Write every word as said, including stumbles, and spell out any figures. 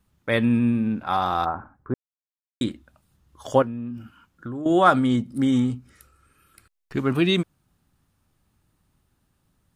เป็นอ่าพื้นที่คนรู้ว่ามีมีคือเป็นพื้นที่